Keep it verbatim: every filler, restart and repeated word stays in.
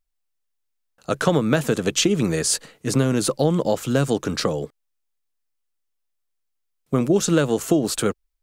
A common method of achieving this is known as on-off level control. When water level falls to a